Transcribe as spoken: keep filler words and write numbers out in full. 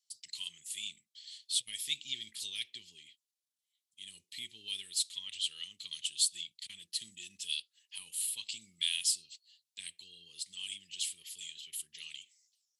a common theme. So I think even collectively, you know, people, whether it's conscious or unconscious, they kind of tuned into how fucking massive that goal was, not even just for the Flames, but for Johnny.